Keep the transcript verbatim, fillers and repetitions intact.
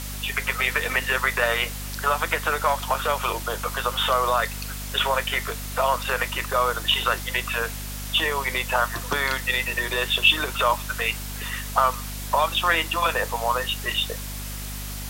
She would give me vitamins every day, because I forget to look after myself a little bit, because I'm so like, just want to keep it dancing and keep going, and she's like, you need to chill, you need to have your food, you need to do this, so she looks after me. Um, but I'm just really enjoying it, if I'm honest. It's,